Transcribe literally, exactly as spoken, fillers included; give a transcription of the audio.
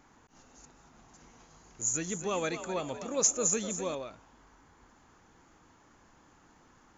заебала реклама просто заебала